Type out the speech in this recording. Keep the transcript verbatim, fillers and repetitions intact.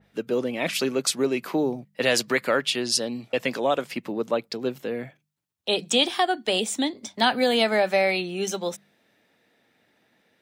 The building actually looks really cool. It has brick arches, and I think a lot of people would like to live there. It did have a basement, not really ever a very usable